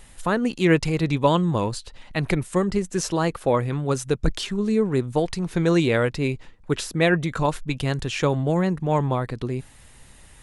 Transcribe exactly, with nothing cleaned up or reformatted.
finally irritated Ivan most and confirmed his dislike for him was the peculiar, revolting familiarity which Smerdukov began to show more and more markedly.